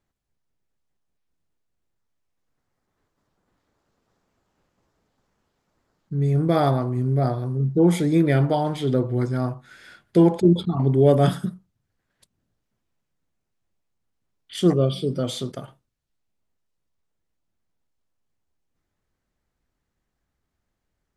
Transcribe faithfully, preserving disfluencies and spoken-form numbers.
明白了，明白了，都是英联邦制的国家，都都差不多的。是的，是的，是的。